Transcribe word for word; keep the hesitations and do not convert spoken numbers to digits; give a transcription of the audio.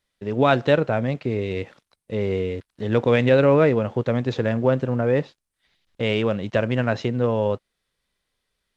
de Walter también, que eh, el loco vendía droga y bueno, justamente se la encuentran una vez eh, y bueno, y terminan haciendo